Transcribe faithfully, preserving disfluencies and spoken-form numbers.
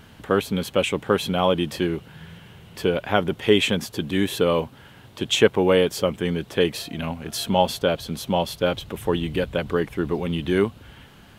person, a special personality to to have the patience to do so, to chip away at something that takes, you know, it's small steps and small steps before you get that breakthrough. But when you do,